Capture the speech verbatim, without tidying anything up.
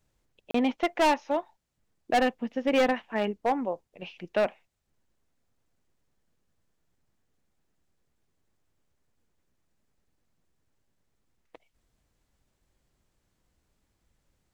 En este caso, la respuesta sería Rafael Pombo, el escritor.